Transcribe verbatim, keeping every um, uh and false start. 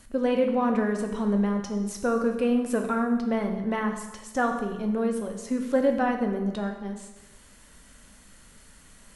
Belated wanderers upon the mountain spoke of gangs of armed men, masked, stealthy, and noiseless, who flitted by them in the darkness.